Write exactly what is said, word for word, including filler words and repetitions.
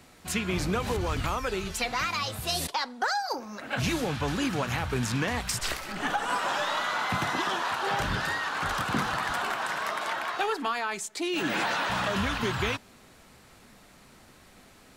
T V's number one comedy. To that I say kaboom! You won't believe what happens next. That was my iced tea. A new big game.